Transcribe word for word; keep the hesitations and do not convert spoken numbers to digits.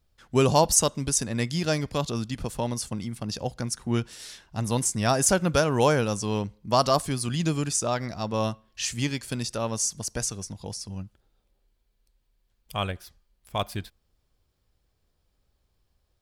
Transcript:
Will Hobbs hat ein bisschen Energie reingebracht, also die Performance von ihm fand ich auch ganz cool. Ansonsten, ja, ist halt eine Battle Royale, also war dafür solide, würde ich sagen, aber schwierig finde ich da, was, was Besseres noch rauszuholen. Alex, Fazit.